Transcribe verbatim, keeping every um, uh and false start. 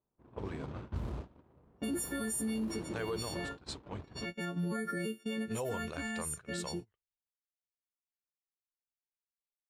Holier. They were not disappointed. No one left unconsoled.